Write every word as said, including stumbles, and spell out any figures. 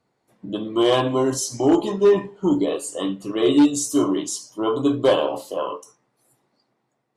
The men were smoking their hookahs and trading stories from the battlefield.